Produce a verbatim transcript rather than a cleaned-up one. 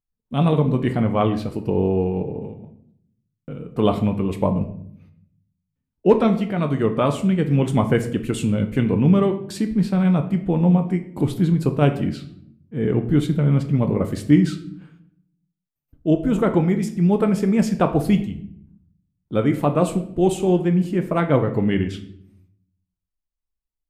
Ανάλογα με το τι είχαν βάλει σε αυτό το, το λαχνό, τέλος πάντων. Όταν βγήκαν να το γιορτάσουν, γιατί μόλις μαθαίθηκε ποιος είναι, ποιο είναι το νούμερο, ξύπνησαν ένα τύπο ονόματι Κωστής Μητσοτάκης, ο οποίος ήταν ένας κινηματογραφιστής, ο οποίος ο Κακομοίρης κοιμόταν σε μια σιταποθήκη. Δηλαδή, φαντάσου πόσο δεν είχε φράγκα ο Κακομοίρης.